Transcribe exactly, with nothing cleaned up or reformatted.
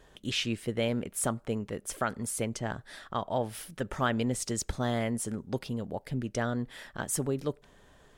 issue for them. It's something that's front and centre uh, of the Prime Minister's plans and looking at what can be done. Uh, so we look